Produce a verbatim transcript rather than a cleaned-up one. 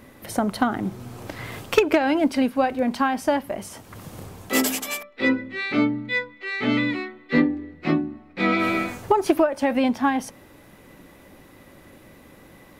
for some time. Keep going until you've worked your entire surface. Once you've worked over the entire surface,